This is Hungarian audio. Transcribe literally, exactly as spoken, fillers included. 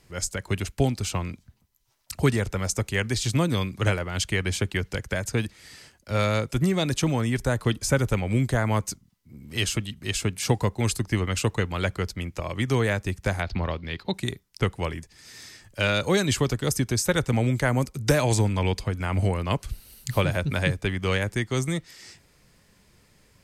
vesztek, hogy most pontosan hogy értem ezt a kérdést, és nagyon releváns kérdések jöttek. Tehát, hogy uh, tehát nyilván egy csomóan írták, hogy szeretem a munkámat, és hogy, és hogy sokkal konstruktívabb, meg sokkal jobban leköt, mint a videójáték, tehát maradnék. Oké, okay, tök valid. Uh, olyan is voltak, hogy azt írta, hogy szeretem a munkámat, de azonnal ott hagynám holnap, ha lehetne helyette videójátékozni.